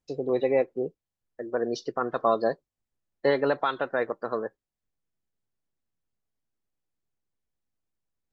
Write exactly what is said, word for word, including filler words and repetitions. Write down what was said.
কিন্তু ওই জায়গায় আর কি একবারে মিষ্টি পানটা পাওয়া যায়। তো গেলে পানটা ট্রাই করতে হবে।